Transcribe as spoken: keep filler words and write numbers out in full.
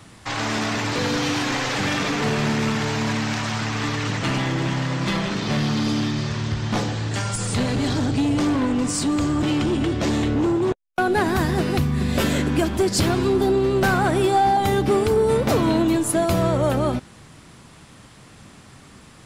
새벽이 우는 소리 눈을 떠나 곁에 잠든 너의 얼굴 보면서